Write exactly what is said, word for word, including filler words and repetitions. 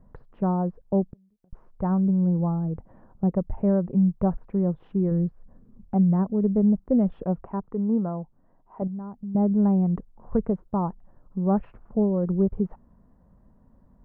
jaws opened astoundingly wide, like a pair of industrial shears, and that would have been the finish of Captain Nemo, had not Ned Land, quick as thought, rushed forward with his